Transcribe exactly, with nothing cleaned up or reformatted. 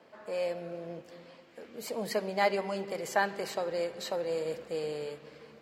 Eh, un seminario muy interesante sobre, sobre este,